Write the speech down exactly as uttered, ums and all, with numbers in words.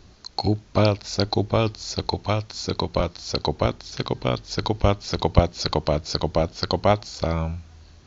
Купаться, купаться, купаться, купаться, купаться, купаться, купаться, купаться, купаться, купаться, купаться.